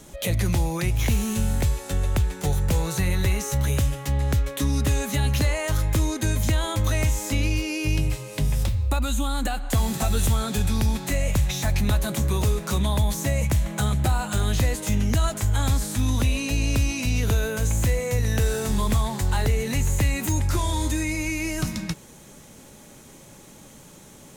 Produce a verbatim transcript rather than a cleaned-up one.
Quelques mots écrits pour poser l'esprit. Tout devient clair, tout devient précis. Pas besoin d'attendre, pas besoin de douter. Chaque matin tout peut recommencer. Un pas, un geste, une note, un sourire. C'est le moment, allez laissez-vous conduire.